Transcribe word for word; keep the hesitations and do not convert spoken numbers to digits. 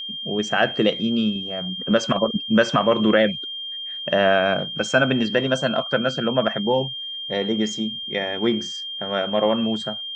وساعات تلاقيني بسمع برضه بسمع برضه راب. آه بس انا بالنسبه لي مثلا اكتر ناس اللي هم بحبهم، آه ليجاسي، آه ويجز، آه مروان موسى.